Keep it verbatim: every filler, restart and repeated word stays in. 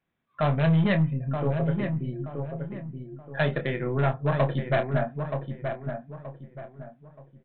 ก่อนหน้านี้ยังเสียงตัวปกติดีตัวปกติดีใครจะไปรู้ล่ะว่าเขาคิดแบบนั้นว่าเขาคิดแบบนั้นว่าเขาคิดแบบนั้นว่าเขาคิด